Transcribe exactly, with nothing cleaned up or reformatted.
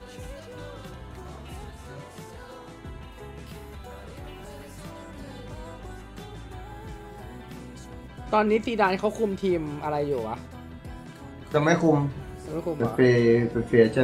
ตอนนี้ซีดานเขาคุมทีมอะไรอยู่อะจะไม่คุมจะไม่คุมเหรอเฟย์เฟย์